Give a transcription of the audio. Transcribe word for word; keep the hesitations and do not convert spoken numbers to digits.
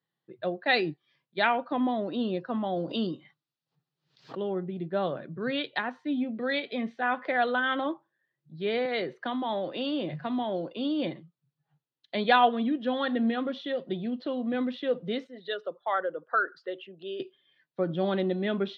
Okay. Y'all come on in. Come on in. Glory be to God. Britt, I see you, Britt, in South Carolina. Yes, come on in. Come on in. And y'all, when you join the membership, the YouTube membership, this is just a part of the perks that you get for joining the membership.